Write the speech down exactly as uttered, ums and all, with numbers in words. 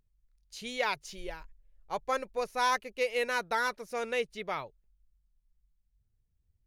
छिया छिया! अपन पोशाककेँ एना दाँतसँ नहि चिबाउ।